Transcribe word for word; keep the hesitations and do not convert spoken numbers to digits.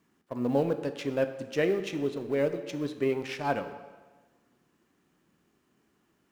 From the moment that she left the jail, she was aware that she was being shadowed.